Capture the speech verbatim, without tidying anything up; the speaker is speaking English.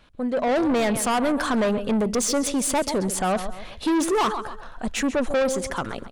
When the old man saw them coming in the distance, he said to himself, "Here's luck! A troop of horses coming."